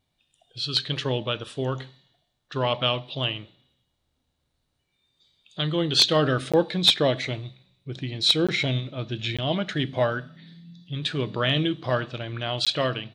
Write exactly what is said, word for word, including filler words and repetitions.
This is controlled by the fork dropout plane. I'm going to start our fork construction with the insertion of the geometry part into a brand new part that I'm now starting.